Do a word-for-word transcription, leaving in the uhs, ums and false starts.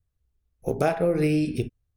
Obato rii